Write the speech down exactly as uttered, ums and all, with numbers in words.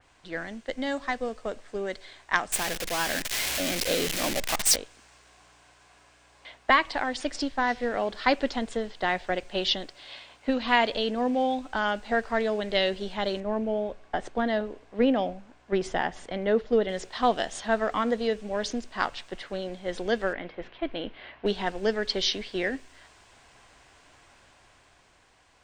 urine, but no hypoechoic fluid outside of the bladder, and a normal prostate. Back to our sixty-five-year-old hypotensive diaphoretic patient who had a normal uh, pericardial window. He had a normal uh, splenorenal recess and no fluid in his pelvis. However, on the view of Morison's pouch between his liver and his kidney, we have liver tissue here.